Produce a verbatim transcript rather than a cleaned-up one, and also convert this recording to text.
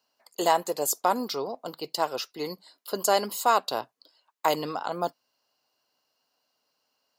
lernte das Banjo und Gitarrespielen von seinem Vater, einem Amateurmusiker.